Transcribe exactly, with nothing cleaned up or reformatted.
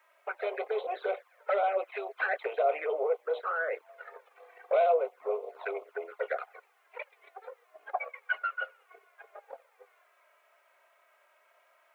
Attend to business, or I'll chew patches out of your worthless hide. Well, it will soon be forgotten.